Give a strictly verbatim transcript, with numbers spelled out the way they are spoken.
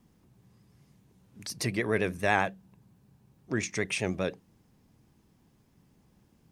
to get rid of that restriction, but